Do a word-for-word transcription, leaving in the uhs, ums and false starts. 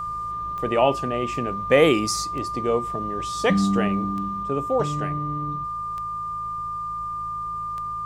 for the alternation of bass is to go from your sixth string to the fourth string.